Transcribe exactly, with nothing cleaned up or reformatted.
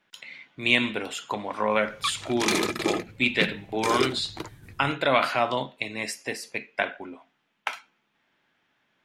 Miembros como Robert Skule o Peter Burns han trabajado en este espectáculo.